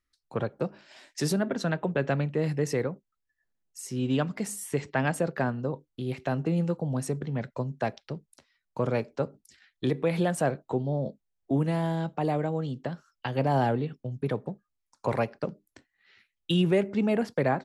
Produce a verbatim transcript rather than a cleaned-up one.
¿correcto? Si es una persona completamente desde cero, si digamos que se están acercando y están teniendo como ese primer contacto, ¿correcto? Le puedes lanzar como una palabra bonita, agradable, un piropo, ¿correcto? Y ver primero esperar